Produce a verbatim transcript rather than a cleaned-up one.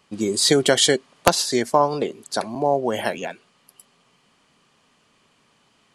然笑着說不是荒年怎麼會喫人